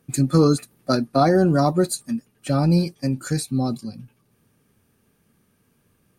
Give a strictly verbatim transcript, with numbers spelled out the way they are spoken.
and composed by Byron Roberts and Johnny and Chris Maudling.